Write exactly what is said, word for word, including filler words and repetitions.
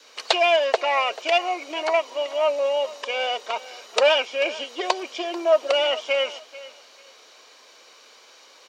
Чека, через мене голубчика, брешеш, дівчино, брешеш.